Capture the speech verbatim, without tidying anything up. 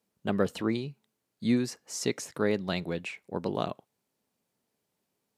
Number three, use sixth grade language or below.